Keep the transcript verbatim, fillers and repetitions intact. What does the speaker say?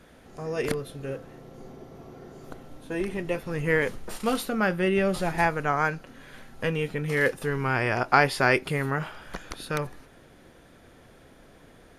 I'll let you listen to it. So you can definitely hear it. Most of my videos I have it on, and you can hear it through my uh, eyesight camera. So